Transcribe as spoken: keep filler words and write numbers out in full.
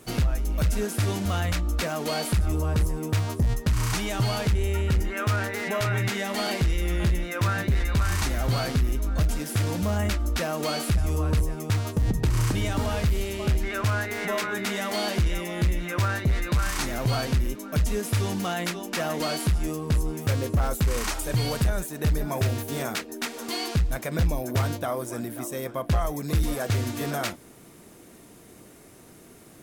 Otiso mai ya wasio. Mi awaye, boy mi awaye, mi awaye. Otiso mai ya wasio. Mi awaye, boy mi awaye, mi awaye. Otiso mai ya wasio. Let me password. Seven what chance them in my own fear. Na kemema one thousand if you say papa we need a dinner.